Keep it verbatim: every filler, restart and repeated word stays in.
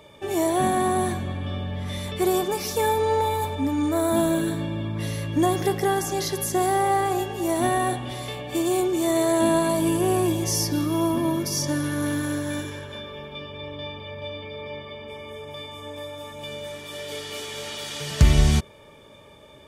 Я рівних йому нема, найпрекрасніше це ім'я, ім'я Ісуса.